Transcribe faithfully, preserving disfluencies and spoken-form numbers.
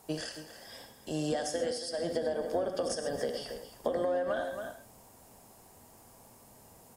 y hacer eso, salir del aeropuerto al cementerio. Por lo demás,